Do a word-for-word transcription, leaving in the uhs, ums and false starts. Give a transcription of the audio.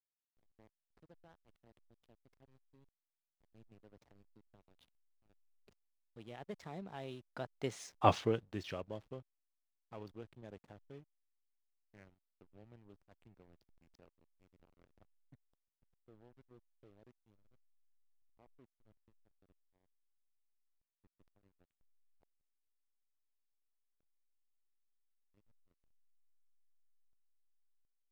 So with that, I tried to check the Italian food. It made me love Italian food so much. But yeah, at the time I got this offer, this job offer. I was working at a cafe, and the woman was, I can go into detail, but maybe not right now. The woman was theoretically offered to me something that is called the Italian restaurant.